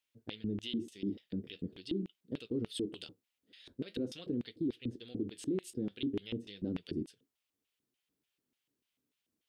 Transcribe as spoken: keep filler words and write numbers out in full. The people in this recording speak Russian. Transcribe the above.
а именно действий конкретных людей, это тоже все туда. Давайте рассмотрим, какие, в принципе, могут быть следствия при принятии данной позиции.